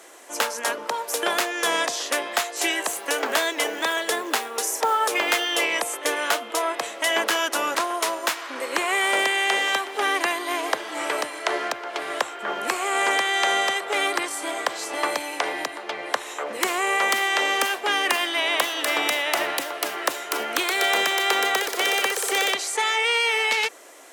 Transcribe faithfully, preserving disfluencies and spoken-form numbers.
Все знакомство наше чисто номинально, мы усвоили с тобой этот урок. Две параллели не пересечься их. Две параллели не пересечься их.